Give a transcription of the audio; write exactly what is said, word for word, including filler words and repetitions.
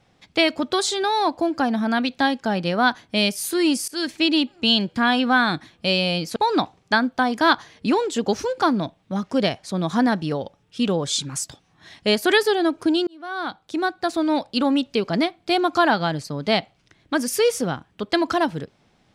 で今年の今回の花火大会では、えー、スイス、フィリピン、台湾、えー、日本の団体がよんじゅうごふんかんの枠でその花火を披露しますと。えー、それぞれの国には決まったその色味っていうかね、テーマカラーがあるそうで、まずスイスはとってもカラフル